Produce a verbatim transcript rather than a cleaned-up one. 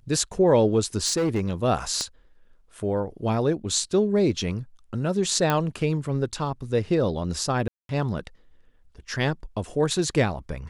This quarrel was the saving of us, for while it was still raging, another sound came from the top of the hill on the side of the hamlet, the tramp of horses galloping.